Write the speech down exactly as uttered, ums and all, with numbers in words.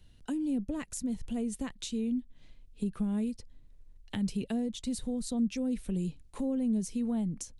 "Only a blacksmith plays that tune," he cried, and he urged his horse on joyfully, calling as he went,